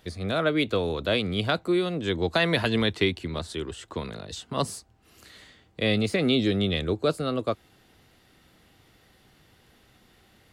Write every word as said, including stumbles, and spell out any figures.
ですね、ひながらビート第にひゃくよんじゅうごかいめ始めていきます。よろしくお願いします。えー、にせんにじゅうにねんろくがつなのか